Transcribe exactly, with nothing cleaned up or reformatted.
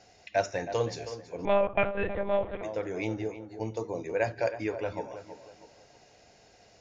Hasta entonces, formaba parte del llamado Territorio Indio junto con Nebraska y Oklahoma.